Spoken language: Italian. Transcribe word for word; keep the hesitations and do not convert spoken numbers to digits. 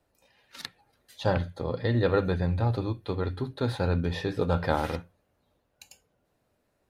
Certo, egli avrebbe tentato tutto per tutto e sarebbe sceso a Dakar.